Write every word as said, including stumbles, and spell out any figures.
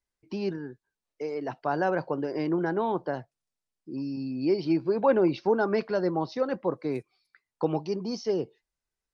repetir eh, las palabras cuando, en una nota. Y, y fue, bueno, y fue una mezcla de emociones porque, como quien dice,